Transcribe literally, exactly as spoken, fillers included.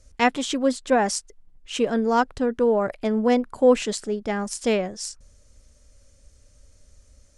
After she was dressed, she unlocked her door and went cautiously downstairs.